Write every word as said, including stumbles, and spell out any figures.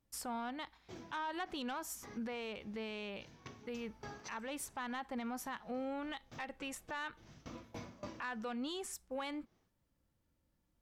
son uh, latinos de, de, de habla hispana. Tenemos a un artista, Adonis Puente,